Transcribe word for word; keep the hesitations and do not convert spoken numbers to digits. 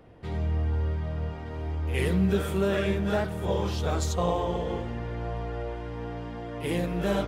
In the flame that forged us all, in the